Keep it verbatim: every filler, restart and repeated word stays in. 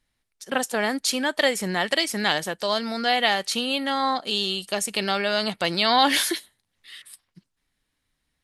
Restaurante chino tradicional, tradicional. O sea, todo el mundo era chino y casi que no hablaban español.